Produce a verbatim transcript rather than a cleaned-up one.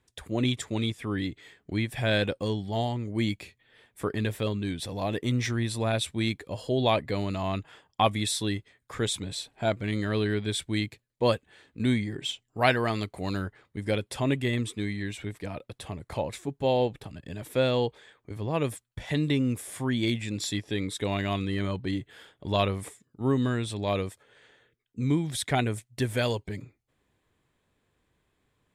twenty twenty-three. We've had a long week for N F L news. A lot of injuries last week, a whole lot going on. Obviously, Christmas happening earlier this week, but New Year's right around the corner. We've got a ton of games New Year's. We've got a ton of college football, a ton of N F L. We have a lot of pending free agency things going on in the M L B. A lot of rumors, a lot of moves kind of developing.